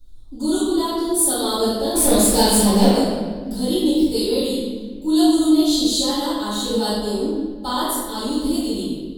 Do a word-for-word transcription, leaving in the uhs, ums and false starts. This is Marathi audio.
गुरुकुलातून समावर्तन संस्कार झाल्यावर घरी निघतेवेळी कुलगुरूने शिष्याला आशीर्वाद देऊन पाच आयुधे दिली.